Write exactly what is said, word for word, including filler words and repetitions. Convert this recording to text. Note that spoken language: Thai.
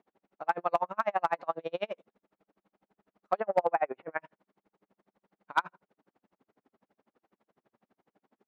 อะไรมาร้องไห้อะไรตอนนี้เขายังวอลแวร์อยู่ใช่ไหมฮะ